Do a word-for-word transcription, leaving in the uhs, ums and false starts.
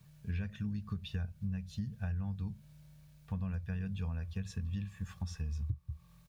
Jacques-Louis Coppiat naquit à Landau pendant la période durant laquelle cette ville fut française.